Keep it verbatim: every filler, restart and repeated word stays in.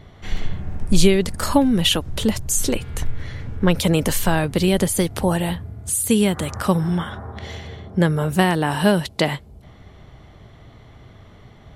Ljud kommer så plötsligt. Man kan inte förbereda sig på det, se det komma. När man väl har hört det